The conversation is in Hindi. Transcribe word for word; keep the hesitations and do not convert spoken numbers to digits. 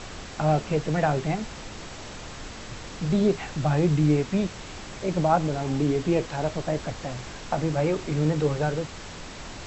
खेत में डालते हैं। डी भाई डीएपी, एक बात बताओ, डीएपी अट्ठारह सौ का एक कट्टा है। अभी भाई इन्होंने दो हज़ार